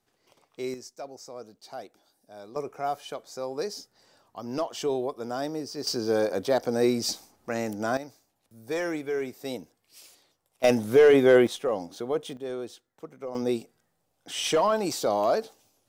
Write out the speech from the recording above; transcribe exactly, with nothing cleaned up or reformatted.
is double-sided tape. Uh, a lot of craft shops sell this. I'm not sure what the name is. This is a, a Japanese brand name. Very, very thin and very, very strong. So what you do is put it on the shiny side